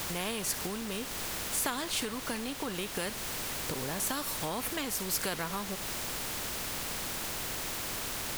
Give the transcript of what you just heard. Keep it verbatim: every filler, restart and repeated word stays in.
नए स्कूल में साल शुरू करने को लेकर थोड़ा सा खौफ महसूस कर रहा हूँ।